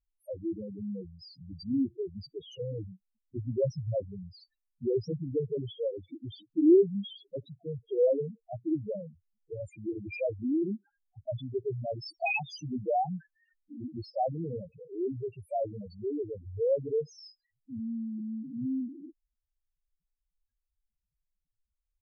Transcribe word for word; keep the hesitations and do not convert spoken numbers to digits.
talvez algumas visitas, inspeções, por diversas razões. E aí sempre dizendo para eles, olha, os presos é que controlam a prisão. Tem a figura do chaveiro, a partir de determinado espaço, lugar, e o Estado não entra. Eles é que fazem as leis, as regras, e, e